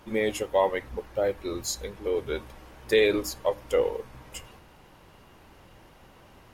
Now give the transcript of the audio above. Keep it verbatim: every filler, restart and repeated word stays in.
Major comic book titles included Tales of Toad!